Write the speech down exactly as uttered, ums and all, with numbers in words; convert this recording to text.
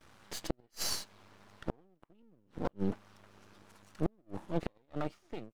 to this oh, green one. Ooh, okay, and I think